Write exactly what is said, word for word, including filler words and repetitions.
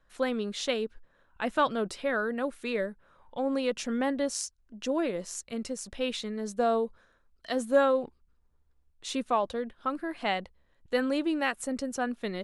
flaming shape, I felt no terror, no fear, only a tremendous, joyous anticipation, as though, as though... She faltered, hung her head, then leaving that sentence unfinished,